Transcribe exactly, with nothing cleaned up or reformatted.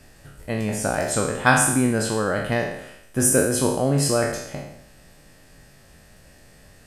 any aside. So it has to be in this order. I can't, this, this will only select